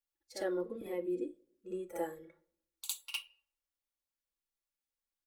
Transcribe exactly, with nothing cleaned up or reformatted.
kya makumi abiri n'itaano.